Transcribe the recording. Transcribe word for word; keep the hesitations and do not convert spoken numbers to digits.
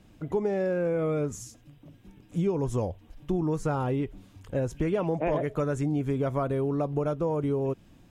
come io lo so, tu lo sai, eh, spieghiamo un eh. po' che cosa significa fare un laboratorio